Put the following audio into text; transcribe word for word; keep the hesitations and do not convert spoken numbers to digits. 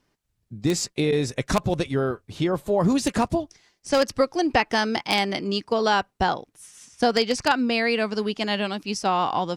this is a couple that you're here for. Who's the couple? So it's Brooklyn Beckham and Nicola Beltz. So they just got married over the weekend. I don't know if you saw all the